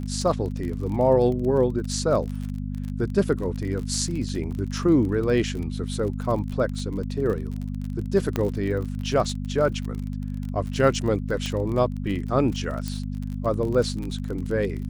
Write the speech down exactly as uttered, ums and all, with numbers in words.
subtlety of the moral world itself, the difficulty of seizing the true relations of so complex a material, the difficulty of just judgment, of judgment that shall not be unjust, are the lessons conveyed.